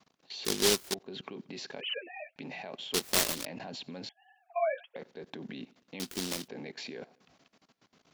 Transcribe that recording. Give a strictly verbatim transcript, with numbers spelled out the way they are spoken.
Several focus group discussions have been held so far and enhancements are expected to be implemented next year.